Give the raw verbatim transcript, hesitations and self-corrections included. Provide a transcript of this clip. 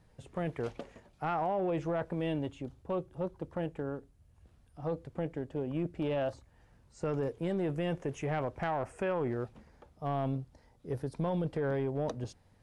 this printer, I always recommend that you put, hook the printer, hook the printer to a U P S, so that in the event that you have a power failure, um, if it's momentary, it won't just